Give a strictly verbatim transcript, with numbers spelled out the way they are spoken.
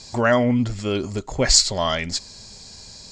ground the, the quest lines.